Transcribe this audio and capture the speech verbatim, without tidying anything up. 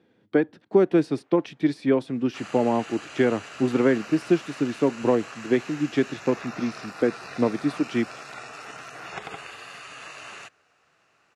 пет, което е с сто четиридесет и осем души по-малко от вчера. Оздравелите също са висок брой – две хиляди четиристотин тридесет и пет новите случаи.